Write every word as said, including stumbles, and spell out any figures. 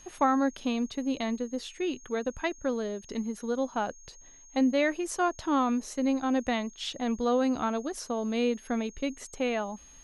The farmer came to the end of the street where the piper lived in his little hut, and there he saw Tom sitting on a bench and blowing on a whistle made from a pig's tail.